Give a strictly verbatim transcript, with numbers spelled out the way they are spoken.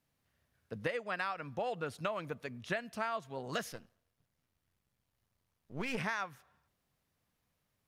that they went out in boldness knowing that the Gentiles will listen. We have